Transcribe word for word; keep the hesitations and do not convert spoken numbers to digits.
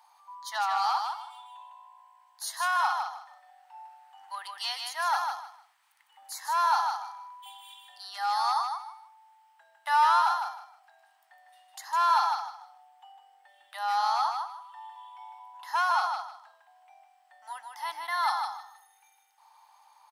च छ बोड़के ज झ य ट ठ ड ढ मूर्धन्य